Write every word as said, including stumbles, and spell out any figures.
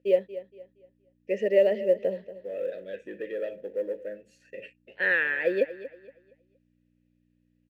¿Qué sería la desventaja? No, déjame decirte que da un poco lo pensé. Ay,